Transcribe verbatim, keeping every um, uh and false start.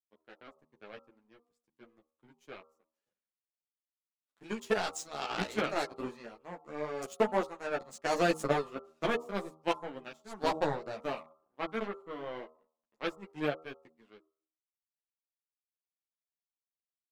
Вот как раз таки давайте на нее постепенно включаться. Включаться! Включаться. Итак, друзья, ну, э, что можно, наверное, сказать сразу же? Давайте сразу с плохого начнем. С плохого, да. Да. Во-первых, э, возникли опять-таки же